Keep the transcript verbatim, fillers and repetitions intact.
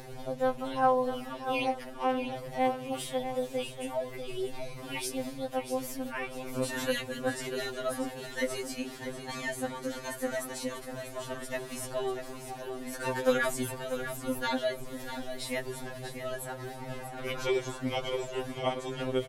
To dobrało jak oni poszedł do tej grupy i właśnie było to głosowanie. Myślę, że jak najbardziej dają dorosłych i dla dzieci, a nie samo to, że ta scena jest na środku, więc może być tak blisko, blisko aktora, blisko zdarzeń. Świetnie, polecamy. Ja przede wszystkim na dorosłych bardzo nie